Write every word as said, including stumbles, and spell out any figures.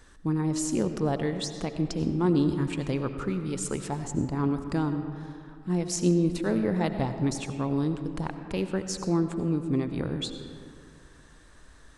When I have sealed letters that contain money after they were previously fastened down with gum, I have seen you throw your head back, Mister Roland, with that favorite scornful movement of yours.